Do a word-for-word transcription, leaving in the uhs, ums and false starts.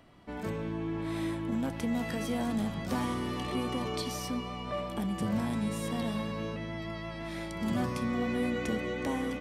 Un'ottima occasione per riderci su, ogni domani sarà un ottimo momento per